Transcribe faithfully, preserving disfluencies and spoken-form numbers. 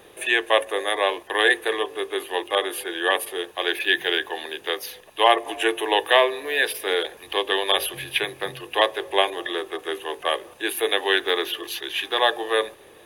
fie partener al proiectelor de dezvoltare serioase ale fiecărei comunități. Doar bugetul local nu este întotdeauna suficient pentru toate planurile de dezvoltare. Este nevoie de resurse și de la guvern,